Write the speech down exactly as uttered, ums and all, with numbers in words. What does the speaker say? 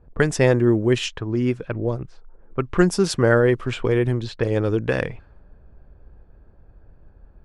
Prince Andrew wished to leave at once, but Princess Mary persuaded him to stay another day.